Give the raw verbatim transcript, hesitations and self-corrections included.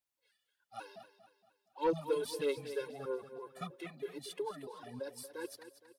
Uh, all of those things that were, were cooked into its storyline. That's that's